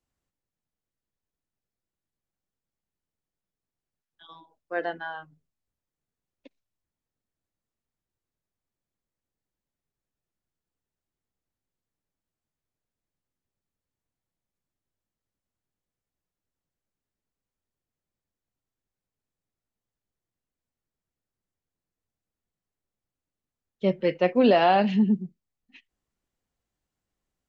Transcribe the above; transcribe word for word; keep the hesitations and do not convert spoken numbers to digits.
No, para nada. Qué espectacular.